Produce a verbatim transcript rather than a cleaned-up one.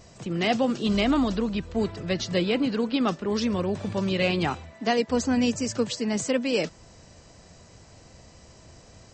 tim nebom i nemamo drugi put, već da jedni drugima pružimo ruku pomirenja. Da li poslanici Skupštine Srbije